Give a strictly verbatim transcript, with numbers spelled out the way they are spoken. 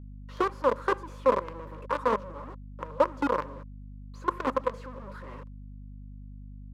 Chanson traditionnelle avec arrangement en Bob Dylan, sauf indication contraire.